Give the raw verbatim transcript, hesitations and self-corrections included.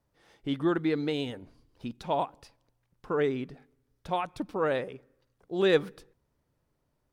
He grew to be a man. He taught, prayed, taught to pray, lived.